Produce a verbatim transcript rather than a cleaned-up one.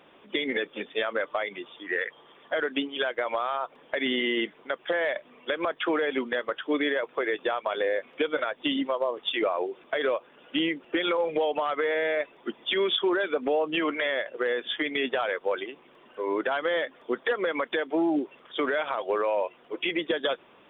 ကျင်းနေတဲ့ပြင်ဆင်ရမယ့်အပိုင်းတွေရှိတယ်အဲ့တော့ဒီညီလာခံမှာအဲ့ဒီနှစ်ဖက်လက်မှတ်ထိုးတဲ့လူနဲ့မထိုးသေးတဲ့အဖွဲ့တွေကြားမှာလည်းပြဿနာကြီးကြီးမားမားမရှိပါဘူးအဲ့တော့ဒီပင်လုံပေါ်မှာပဲကျူးဆိုတဲ့သဘောမျိုးနဲ့ပဲဆွေးနွေးကြတယ်ပေါ့လေဟိုဒါပေမဲ့ဟိုတက်မယ်မတက်ဘူးဆိုတဲ့ဟာကိုတော့ဟိုတိတိကျကျ